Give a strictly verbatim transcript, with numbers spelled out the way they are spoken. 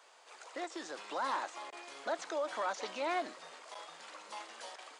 This is a blast. Let's go across again.